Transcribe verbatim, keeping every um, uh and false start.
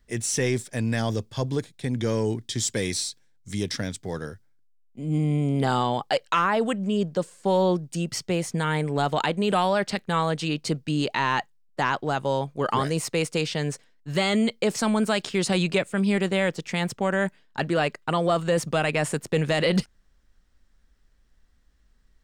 it's safe, and now the public can go to space via transporter? No, I, I would need the full Deep Space Nine level. I'd need all our technology to be at that level. We're on right. these space stations. Then if someone's like, here's how you get from here to there, it's a transporter, I'd be like, I don't love this, but I guess it's been vetted.